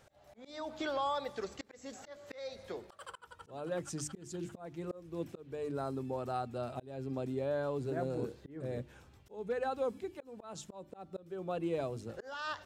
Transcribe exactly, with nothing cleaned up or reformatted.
Mil quilômetros que precisa ser feito. O Alex esqueceu de falar que ele andou também lá no Morada, aliás, o Marielza. Não é possível. É. Ô, vereador, por que, que não vai asfaltar também o Marielza? Lá